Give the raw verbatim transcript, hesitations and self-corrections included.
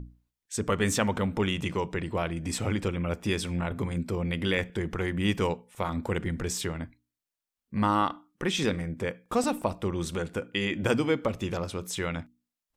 Se poi pensiamo che è un politico, per i quali di solito le malattie sono un argomento negletto e proibito, fa ancora più impressione. Ma, precisamente, cosa ha fatto Roosevelt e da dove è partita la sua azione?